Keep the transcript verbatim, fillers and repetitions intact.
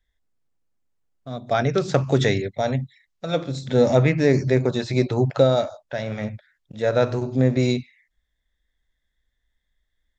हाँ, पानी तो सबको चाहिए पानी। मतलब अभी दे, देखो जैसे कि धूप का टाइम है, ज्यादा धूप में भी